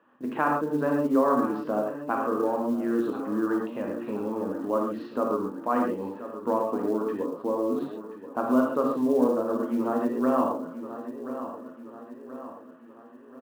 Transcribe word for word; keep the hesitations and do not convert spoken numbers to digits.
The captains and the armies that, after long years of dreary campaigning and bloody stubborn fighting, brought the war to a close, have left us more than a reunited realm.